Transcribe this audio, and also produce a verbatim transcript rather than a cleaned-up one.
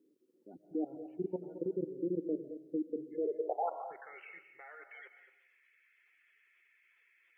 Yeah. Yeah, she wanted to do it and take the job of the house because she's married to